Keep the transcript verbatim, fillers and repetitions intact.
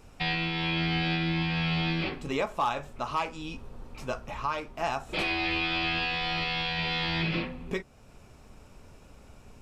to the F five, the high E to the high F. Pick